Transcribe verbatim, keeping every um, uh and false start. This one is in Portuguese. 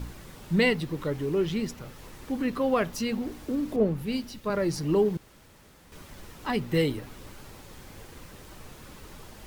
médico cardiologista, publicou o artigo Um Convite para Slow. A ideia